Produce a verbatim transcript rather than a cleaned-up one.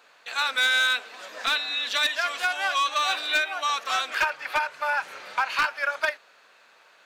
أمان الجيش صولا للوطن. خالتي فاطمة الحاضرة بين